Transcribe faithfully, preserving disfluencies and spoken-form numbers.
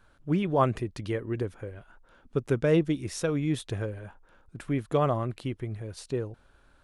We wanted to get rid of her, but the baby is so used to her that we've gone on keeping her still.